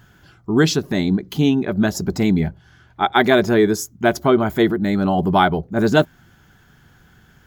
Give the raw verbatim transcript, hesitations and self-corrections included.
Rishathaim, king of Mesopotamia. I, I got to tell you, this that's probably my favorite name in all the Bible. That is nothing.